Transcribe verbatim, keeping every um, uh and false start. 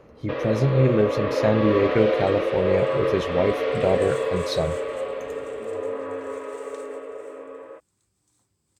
He presently lives in San Diego, California with his wife, daughter, and son.